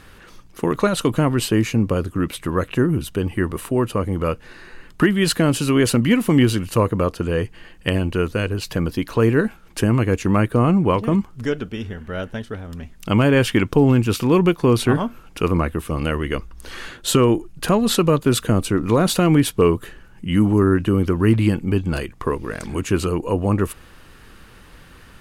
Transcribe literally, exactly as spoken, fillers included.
for a classical conversation by the group's director, who's been here before talking about previous concerts. We have some beautiful music to talk about today, and uh, that is Timothy Claytor. Tim, I got your mic on. Welcome. Yeah, good to be here, Brad. Thanks for having me. I might ask you to pull in just a little bit closer uh-huh. to the microphone. There we go. So tell us about this concert. The last time we spoke, you were doing the Radiant Midnight program, which is a, a wonderful